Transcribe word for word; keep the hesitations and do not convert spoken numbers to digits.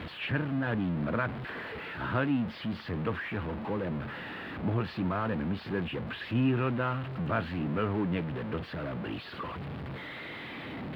Černalý mrak, halící se do všeho kolem, mohl si málem myslet, že příroda vaří mlhu někde docela blízko.